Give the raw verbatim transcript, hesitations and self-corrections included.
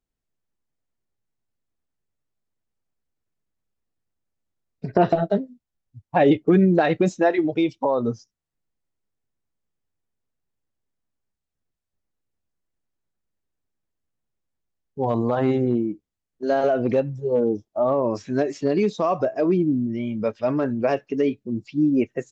هيكون هيكون سيناريو مخيف خالص. والله لا لا بجد. اه سينا- سيناريو صعب قوي ان بفهم ان الواحد كده يكون فيه يحس